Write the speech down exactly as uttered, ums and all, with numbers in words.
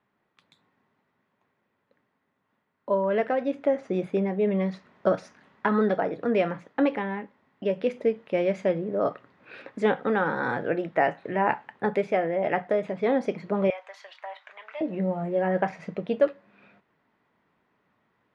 Hola caballistas, soy Yesina, bienvenidos a Mundo Caballos, un día más a mi canal. Y aquí estoy, que haya salido hace unas horitas la noticia de la actualización, así que supongo que ya todo eso está disponible. Yo he llegado a casa hace poquito.